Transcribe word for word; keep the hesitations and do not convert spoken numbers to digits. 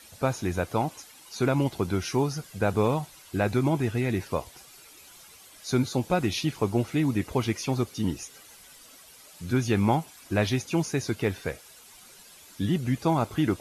passent les attentes, cela montre deux choses. D'abord, la demande est réelle et forte. Ce ne sont pas des chiffres gonflés ou des projections optimistes. Deuxièmement, la gestion sait ce qu'elle fait. Lip Butan a pris le